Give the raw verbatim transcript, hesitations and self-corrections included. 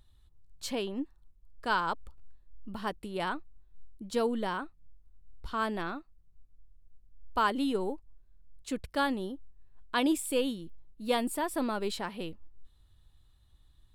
छैन, काप, भातिया, जौला, फाना, पालियो, चुटकानी आणि सेई यांचा समावेश आहे.